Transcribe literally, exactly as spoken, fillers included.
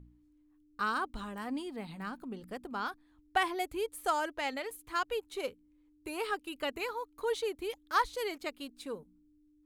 આ ભાડાની રહેણાંક મિલકતમાં પહેલેથી જ સૌર પેનલ્સ સ્થાપિત છે તે હકીકતે હું ખુશીથી આશ્ચર્યચકિત છું.